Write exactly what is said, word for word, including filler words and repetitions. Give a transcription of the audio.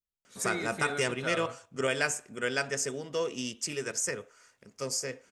O sea, Sí, la sí, lo he Antártida primero, escuchado. Groenlandia, Groenlandia segundo y Chile tercero. Entonces,